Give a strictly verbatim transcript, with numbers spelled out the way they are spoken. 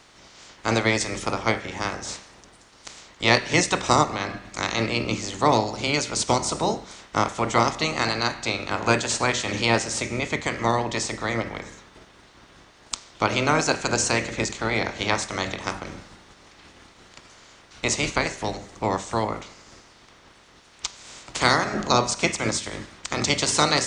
and the reason for the hope he has. Yet his department, uh, and in his role, he is responsible uh, for drafting and enacting uh, legislation he has a significant moral disagreement with. But he knows that for the sake of his career, he has to make it happen. Is he faithful or a fraud? Karen loves kids ministry and teaches Sunday